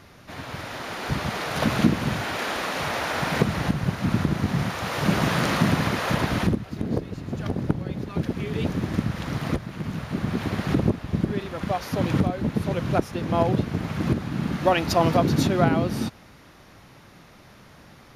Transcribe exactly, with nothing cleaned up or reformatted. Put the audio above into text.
Solid boat, solid plastic mould, running time of up to two hours.